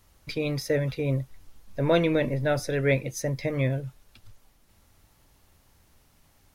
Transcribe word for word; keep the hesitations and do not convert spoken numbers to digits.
nineteen seventeen, the monument is now celebrating its centennial.